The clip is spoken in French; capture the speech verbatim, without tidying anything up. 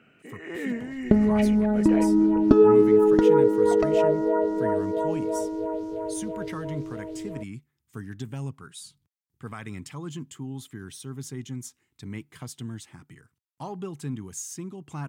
for people across your business, removing friction and frustration for your employees, supercharging productivity for your developers, providing intelligent tools for your service agents to make customers happier. All built into a single platform